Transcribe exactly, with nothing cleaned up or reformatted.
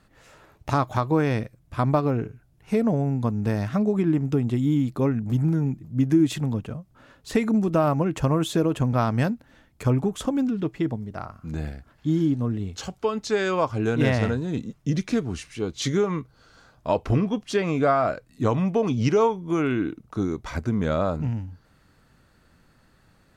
다 과거에 반박을 해놓은 건데 한국일님도 이제 이걸 믿는 믿으시는 거죠. 세금 부담을 전월세로 전가하면 결국 서민들도 피해 봅니다. 네, 이 논리. 첫 번째와 관련해서는 예. 이렇게 보십시오. 지금 어, 봉급쟁이가 연봉 일억을 그 받으면. 음.